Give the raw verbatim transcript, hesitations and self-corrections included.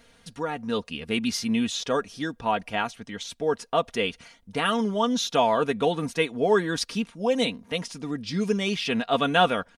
It's Brad Milkey of A B C News Start Here podcast with your sports update. Down one star, the Golden State Warriors keep winning thanks to the rejuvenation of another,